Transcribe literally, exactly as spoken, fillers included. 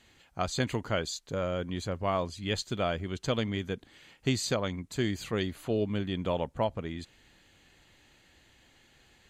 uh, Central Coast, uh, New South Wales, yesterday. He was telling me that he's selling two, three, four million dollar properties.